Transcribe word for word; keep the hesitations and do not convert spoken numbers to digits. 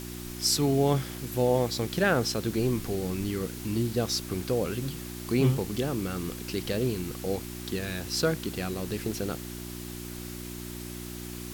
Så vad som krävs är att du går in på nyas punkt org, går in mm. på programmen, klickar in och eh, söker till alla, och det finns en